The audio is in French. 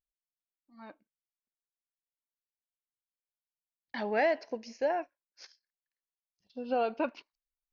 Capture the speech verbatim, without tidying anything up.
Ouais. Ah ouais, trop bizarre. J'aurais pas pu.